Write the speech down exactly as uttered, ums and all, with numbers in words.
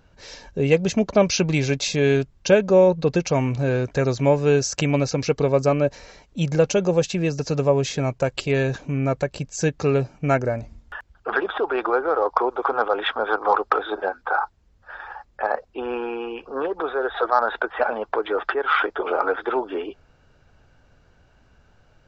Jakbyś mógł nam przybliżyć, czego dotyczą te rozmowy, z kim one są przeprowadzane i dlaczego właściwie zdecydowałeś się na, takie, na taki cykl nagrań? W lipcu ubiegłego roku dokonywaliśmy wyboru prezydenta i nie był zarysowany specjalnie podział w pierwszej turze, ale w drugiej